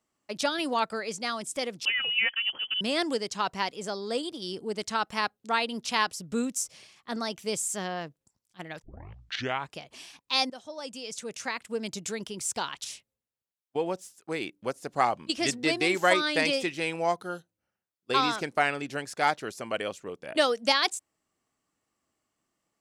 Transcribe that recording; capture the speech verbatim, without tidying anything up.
Johnny Walker is now, instead of man with a top hat, is a lady with a top hat riding chaps, boots, and like this, uh, I don't know, jacket. And the whole idea is to attract women to drinking scotch. Well, what's, wait, what's the problem? Because did, did they write thanks it, to Jane Walker? Ladies um, can finally drink scotch, or somebody else wrote that? No, that's